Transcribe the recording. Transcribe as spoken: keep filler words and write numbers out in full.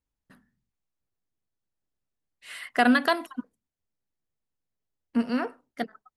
Karena kan, mm-mm. Kenapa?